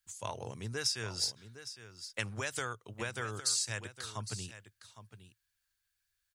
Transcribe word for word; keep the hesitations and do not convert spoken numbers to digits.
follow. I mean, this is, I mean, this is, and whether whether, whether said whether company said company